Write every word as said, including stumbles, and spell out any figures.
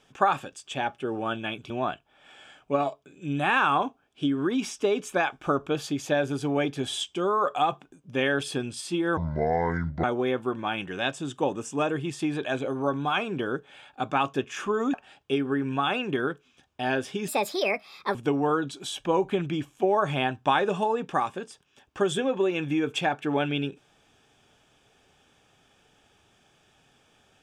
Prophets, chapter one, nineteen one. Well, now he restates that purpose, he says, as a way to stir up their sincere mind by way of reminder. That's his goal. This letter, he sees it as a reminder about the truth, a reminder, as he says here, of the words spoken beforehand by the holy prophets, presumably in view of chapter one, meaning